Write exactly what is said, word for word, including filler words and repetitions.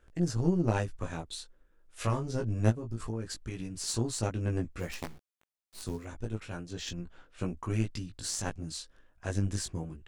In his whole life, perhaps, Franz had never before experienced so sudden an impression, so rapid a transition from gaiety to sadness as in this moment.